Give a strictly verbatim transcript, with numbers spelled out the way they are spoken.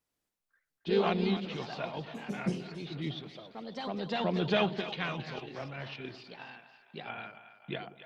Do unmute yourself and introduce yourself. From the Delphic, from the Delphic Council, Ramesh is, yeah, yeah, yeah.